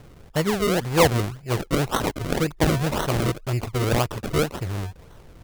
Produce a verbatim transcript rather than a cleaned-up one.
Everyone at Reading was urged to take down his sign and to go out to talk to him.